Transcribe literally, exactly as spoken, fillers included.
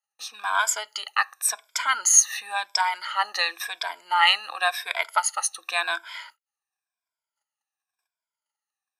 Maße die Akzeptanz für dein Handeln, für dein Nein oder für etwas, was du gerne